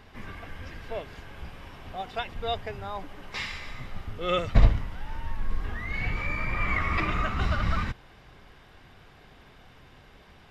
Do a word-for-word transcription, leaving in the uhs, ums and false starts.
Six oh, track's broken now. Ugh.